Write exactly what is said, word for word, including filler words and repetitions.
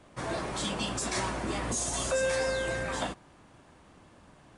Kini celaknya